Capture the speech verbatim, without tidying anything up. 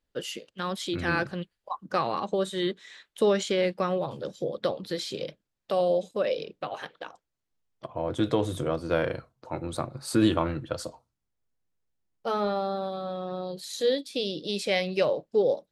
社群，然后其他可能广告啊，嗯、或是做一些官网的活动，这些都会包含到。哦，就都是主要是在网络上的，实体方面比较少。呃，实体以前有过，